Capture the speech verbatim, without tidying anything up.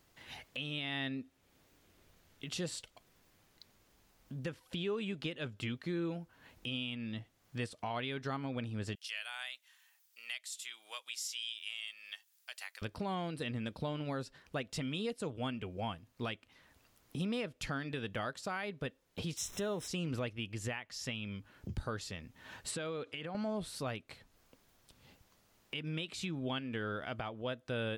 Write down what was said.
And it's just the feel you get of Dooku in this audio drama when he was a Jedi next to what we see in Attack of the Clones and in the Clone Wars, like, to me, it's a one-to-one. Like, he may have turned to the dark side, but he still seems like the exact same person. So it almost, like, it makes you wonder about what the